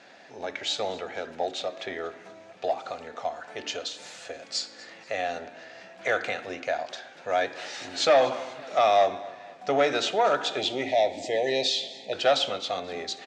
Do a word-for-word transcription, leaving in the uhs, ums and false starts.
like your cylinder head bolts up to your block on your car. It just fits, and air can't leak out, right? Mm-hmm. So um, the way this works is we have various adjustments on these.